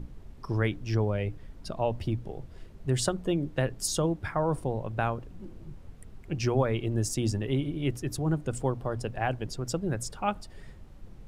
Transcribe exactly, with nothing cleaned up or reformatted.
great joy to all people. There's something that's so powerful about joy in this season. It's it's one of the four parts of Advent, so it's something that's talked